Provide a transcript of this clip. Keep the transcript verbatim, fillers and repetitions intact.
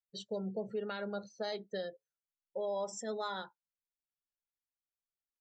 como confirmar uma receita ou, sei lá,